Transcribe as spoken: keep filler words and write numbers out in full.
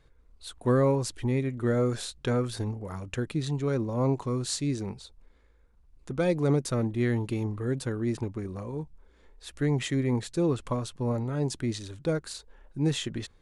Squirrels, pinnated grouse, doves, and wild turkeys enjoy long closed seasons. The bag limits on deer and game birds are reasonably low. Spring shooting still is possible on nine species of ducks, and this should be